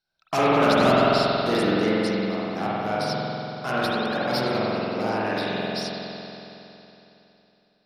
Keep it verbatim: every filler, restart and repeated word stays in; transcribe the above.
Altres dones, des de temps immemorials, han estat capaces de manipular energies.